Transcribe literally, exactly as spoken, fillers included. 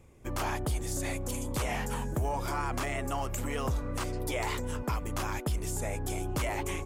Be back in a second, yeah. Work hard, man, no drill. Yeah, I'll be back in a second, yeah.